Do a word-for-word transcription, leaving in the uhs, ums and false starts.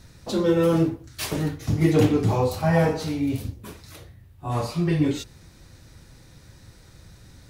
그러면은 두 개 정도 더 사야지. 아, 삼백육십.